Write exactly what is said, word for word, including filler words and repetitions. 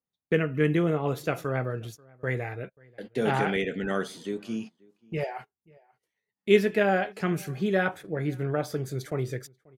been been doing all this stuff forever and just great at it. A dojo uh, made of Minoru Suzuki. Yeah. Iizuka comes from Heat Up, where he's been wrestling since twenty sixteen.